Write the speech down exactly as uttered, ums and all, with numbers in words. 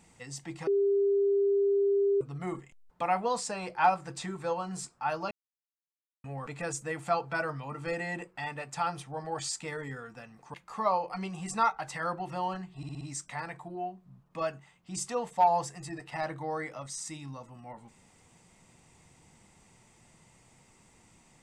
is because of the movie. But I will say, out of the two villains, I like more because they felt better motivated and at times were more scarier than Crow. Crow, I mean, he's not a terrible villain. He, he's kind of cool, but he still falls into the category of C-level Marvel.